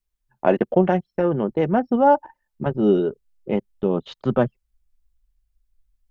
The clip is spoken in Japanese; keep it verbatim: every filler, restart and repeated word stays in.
あれで混乱しちゃうので、まずは、まず、えっと、出馬